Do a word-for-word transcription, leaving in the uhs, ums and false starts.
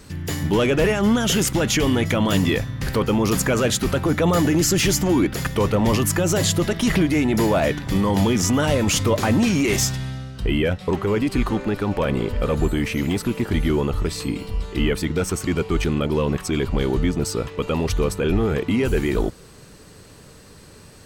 Благодаря нашей сплоченной команде. Кто-то может сказать, что такой команды не существует, кто-то может сказать, что таких людей не бывает, но мы знаем, что они есть. Я руководитель крупной компании, работающей в нескольких регионах России. И я всегда сосредоточен на главных целях моего бизнеса, потому что остальное я доверил